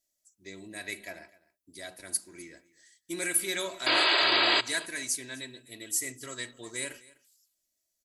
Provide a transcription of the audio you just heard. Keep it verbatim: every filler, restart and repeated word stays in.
de una década ya transcurrida. Y me refiero a lo ya tradicional en, en el centro de poder